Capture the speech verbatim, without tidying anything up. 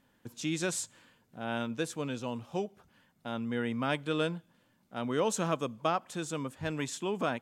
with Jesus. And this one is on hope and Mary Magdalene. And we also have the baptism of Henry Slovak